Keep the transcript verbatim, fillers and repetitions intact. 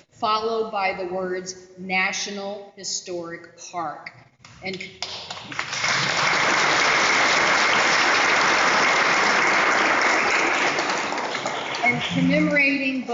followed by the words National Historic Park. And and commemorating